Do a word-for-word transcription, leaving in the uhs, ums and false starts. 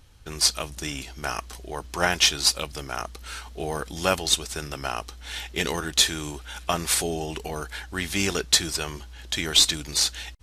of the map, or branches of the map, or levels within the map, in order to unfold or reveal it to them, to your students,